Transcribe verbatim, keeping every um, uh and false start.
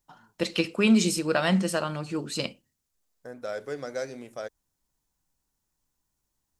perché il quindici sicuramente saranno chiusi. E dai, poi magari mi fai